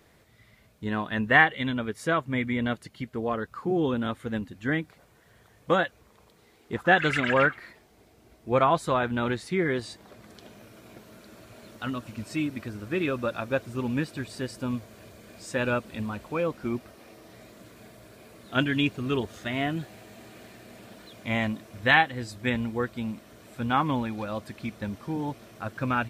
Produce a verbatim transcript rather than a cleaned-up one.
You know, and that in and of itself may be enough to keep the water cool enough for them to drink. But if that doesn't work, what also I've noticed here is, I don't know if you can see because of the video, but I've got this little mister system set up in my quail coop underneath a little fan, and that has been working phenomenally well to keep them cool. I've come out